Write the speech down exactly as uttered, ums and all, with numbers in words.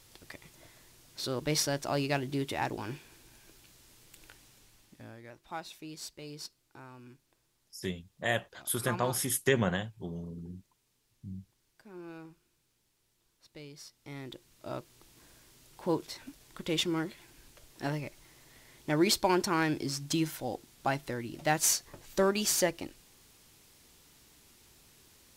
Okay. So basically that's all you gotta do to add one. Yeah, I got apostrophe, space, um... Sim, é sustentar um sistema, né? Um... Comma, space, and a quote, quotation mark. Okay. Now respawn time is default by thirty. That's thirty seconds.